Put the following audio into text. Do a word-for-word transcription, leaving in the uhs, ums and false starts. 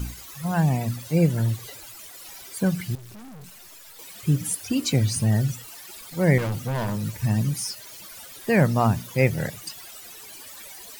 My favorite. So Pete, Pete's teacher says wear your wrong pants. They're my favorite.